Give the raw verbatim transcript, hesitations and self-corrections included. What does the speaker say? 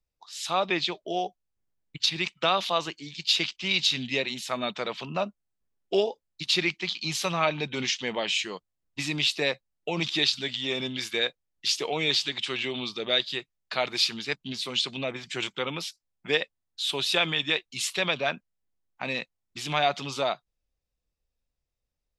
sadece o içerik daha fazla ilgi çektiği için diğer insanlar tarafından o içerikteki insan haline dönüşmeye başlıyor. Bizim işte on iki yaşındaki yeğenimiz de, işte on yaşındaki çocuğumuz da, belki kardeşimiz, hepimiz sonuçta bunlar bizim çocuklarımız ve sosyal medya istemeden hani bizim hayatımıza